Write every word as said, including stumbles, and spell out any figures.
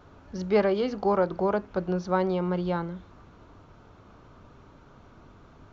сбер а есть город город под названием марьяна